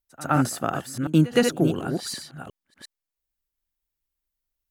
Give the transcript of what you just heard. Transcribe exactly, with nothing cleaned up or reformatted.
ansvar, inte skolans.